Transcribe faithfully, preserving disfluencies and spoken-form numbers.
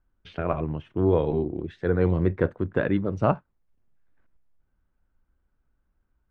اشتغل على المشروع واشترينا يومها مية كتكوت تقريبا، صح؟